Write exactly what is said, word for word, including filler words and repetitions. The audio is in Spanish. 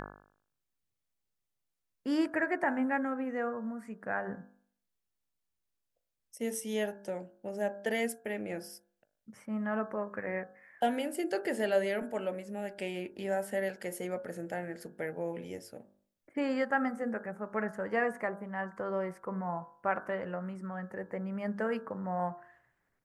Y creo que también ganó video musical. Sí, es cierto. O sea, tres premios. Sí, no lo puedo creer. También siento que se lo dieron por lo mismo de que iba a ser el que se iba a presentar en el Super Bowl y eso. Sí, yo también siento que fue por eso. Ya ves que al final todo es como parte de lo mismo, entretenimiento y como